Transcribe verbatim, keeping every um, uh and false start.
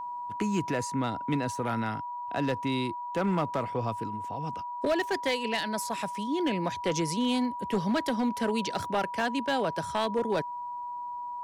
بقية الأسماء من أسرانا التي تم طرحها في المفاوضة. ولفت إلى أن الصحفيين المحتجزين تهمتهم ترويج أخبار كاذبة وتخابر و